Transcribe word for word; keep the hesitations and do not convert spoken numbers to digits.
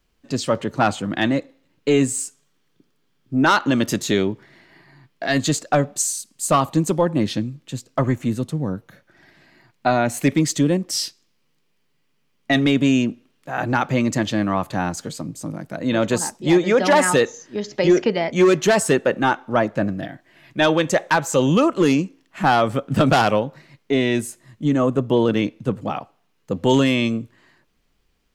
Disrupt Your Classroom. And it is not limited to uh, just a soft insubordination, just a refusal to work, a sleeping student, and maybe uh, not paying attention or off task or some, something like that. You know, just yeah, you, you address it. Your space you, cadet. You address it, but not right then and there. Now, when to absolutely have the battle is, you know, the bullying, the wow, the bullying,